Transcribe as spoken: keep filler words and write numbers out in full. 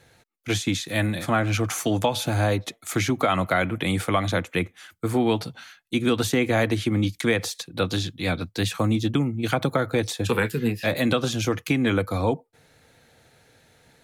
Precies, en vanuit een soort volwassenheid verzoeken aan elkaar doet en je verlangens uitspreekt. Bijvoorbeeld, ik wil de zekerheid dat je me niet kwetst. Dat is, ja, dat is gewoon niet te doen. Je gaat elkaar kwetsen. Zo werkt het niet. Uh, en dat is een soort kinderlijke hoop.